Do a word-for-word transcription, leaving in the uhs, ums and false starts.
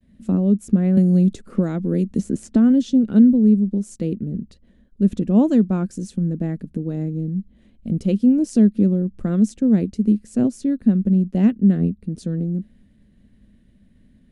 followed smilingly to corroborate this astonishing, unbelievable statement, lifted all their boxes from the back of the wagon, and taking the circular, promised to write to the Excelsior Company that night concerning the